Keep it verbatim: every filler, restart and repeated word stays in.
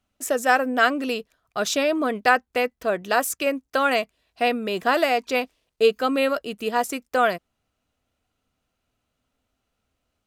स हजार नांगली अशेंय म्हण्टात तें थडलास्केन तळें हें मेघालयाचें एकमेव इतिहासीक तळें.